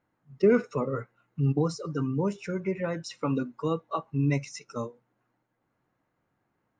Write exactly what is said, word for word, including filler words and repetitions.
Therefore, most of the moisture derives from the Gulf of Mexico.